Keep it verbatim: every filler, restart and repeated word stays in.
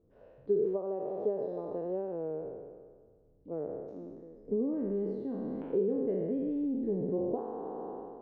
de pouvoir l'appliquer à son intérieur. Euh, voilà. Oui, bien sûr. Et donc, tu as défini ton pourquoi.